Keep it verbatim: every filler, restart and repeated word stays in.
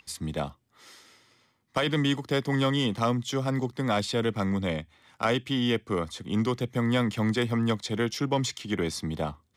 있습니다. 바이든 미국 대통령이 다음 주 한국 등 아시아를 방문해 아이피이에프, 즉 인도태평양 경제협력체를 출범시키기로 했습니다.